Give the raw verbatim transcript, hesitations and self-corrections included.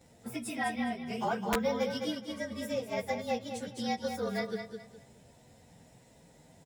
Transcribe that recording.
उसे चिल्लाने लग गई और बोलने लगी कि इतनी जल्दी से ऐसा नहीं है कि छुट्टियां तो सोना